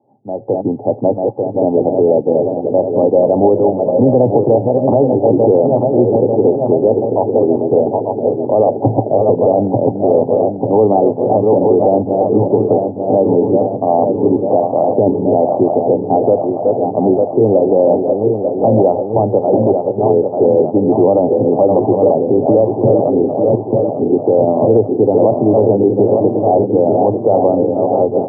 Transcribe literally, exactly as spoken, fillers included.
megtekinthetnek, remélhetőleg lesz majd erre módon. Minden esetre, ha megnézzük részletességet, akkor is alap esetben egy normális ábromolban biztos, hogy megnézik a turisták a Szent Mihály székesegyházat, ami tényleg annyira fantasztikus és gyönyörű aranyszínű hagymakukorás épület, amit a Vörös téren a Vasilij Rezsendé székesegyház Moszkvában